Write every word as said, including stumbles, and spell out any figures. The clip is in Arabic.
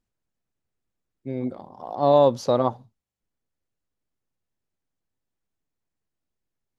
مم، اه بصراحة.